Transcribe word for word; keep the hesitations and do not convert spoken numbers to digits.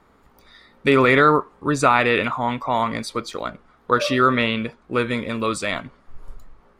They later resided in Hong Kong and Switzerland, where she remained, living in Lausanne.